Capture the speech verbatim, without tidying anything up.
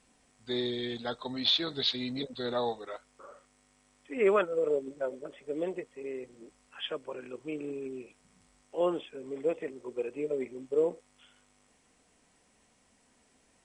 de la comisión de seguimiento de la obra. Sí, bueno, básicamente este, allá por el dos mil once, dos mil doce, la cooperativa vislumbró